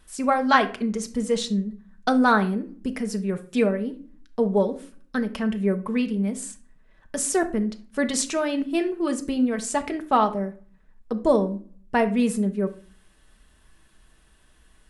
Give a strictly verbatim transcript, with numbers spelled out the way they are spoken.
You are like in disposition a lion because of your fury, a wolf on account of your greediness, a serpent for destroying him who has been your second father, a bull by reason of your